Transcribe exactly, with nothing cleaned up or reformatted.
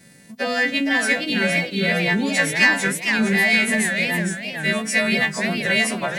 Todo el gimnasio y les envía muchas clases y una de esas veces tengo que oír como tres o cuatro